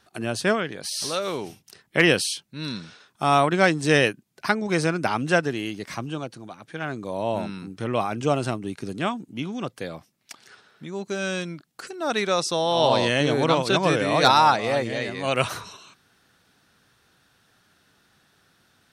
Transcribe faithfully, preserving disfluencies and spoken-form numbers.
안녕하세요, 에리어스. Hello. 에리어스. 음. 아, 우리가 이제 한국에서는 남자들이 이게 감정 같은 거 막 표현하는 거 음. 별로 안 좋아하는 사람도 있거든요. 미국은 어때요? 미국은 큰 나라라서 어, 예, 그 영어로 남자들이 영어로요. 아, 예, 예, 예, 영어로.